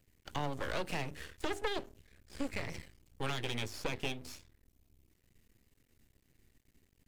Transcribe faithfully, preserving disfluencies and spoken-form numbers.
Oliver. Okay. So it's not, okay. We're not getting a second